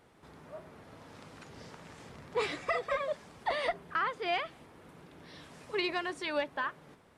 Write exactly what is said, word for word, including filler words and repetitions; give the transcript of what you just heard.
Ashe, what are you gonna do with that?